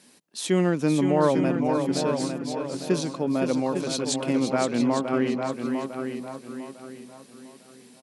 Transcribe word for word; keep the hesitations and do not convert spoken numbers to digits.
Sooner than the moral metamorphosis, a physical metamorphosis came about in Marguerite.